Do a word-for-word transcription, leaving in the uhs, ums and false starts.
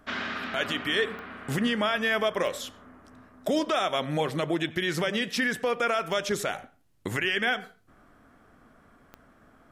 А теперь, внимание, вопрос. Куда вам можно будет перезвонить через полтора-два часа? Время...